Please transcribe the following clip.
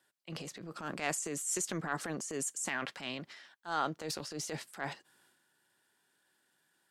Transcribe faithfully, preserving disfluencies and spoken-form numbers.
in case people can't guess, is system preferences, sound pane. Um, there's also diff pre-